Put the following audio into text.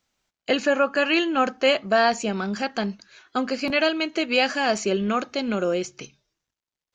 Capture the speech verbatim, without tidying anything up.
El Ferrocarril Norte va hacia Manhattan, aunque generalmente viaja hacia el norte-noroeste.